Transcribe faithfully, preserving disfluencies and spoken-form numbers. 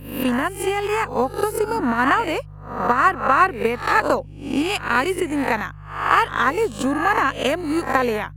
Financial ᱨᱮᱭᱟᱜ ᱚᱠᱛᱚ ᱥᱤᱢᱟᱹ ᱢᱟᱱᱟᱣ ᱨᱮ ᱵᱟᱨ ᱵᱟᱨ ᱵᱮᱨᱛᱷᱟ ᱫᱚ ᱤᱧᱮ ᱟᱹᱲᱤᱥ ᱤᱫᱤᱧ ᱠᱟᱱᱟ ᱟᱨ ᱟᱞᱮ ᱡᱩᱨᱢᱟᱱᱟ ᱮᱢ ᱦᱩᱭᱩᱜ ᱛᱟᱞᱮᱭᱟ ᱾